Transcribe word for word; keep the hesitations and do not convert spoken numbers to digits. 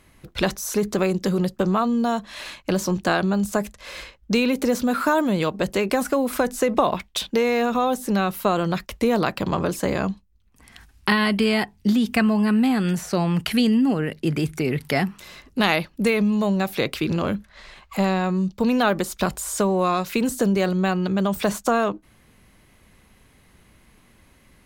plötsligt, det var inte hunnit bemanna eller sånt där. Men sagt, det är lite det som är charmen med jobbet. Det är ganska oförutsägbart. Det har sina för- och nackdelar kan man väl säga. Är det lika många män som kvinnor i ditt yrke? Nej, det är många fler kvinnor. På min arbetsplats så finns det en del män, men de flesta